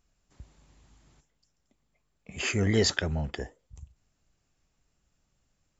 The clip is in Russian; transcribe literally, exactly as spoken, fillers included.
еще les кому то